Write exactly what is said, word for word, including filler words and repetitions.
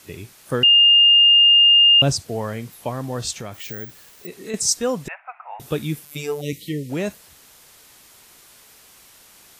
First, less boring, far more structured. It, it's still difficult, but you feel like you're with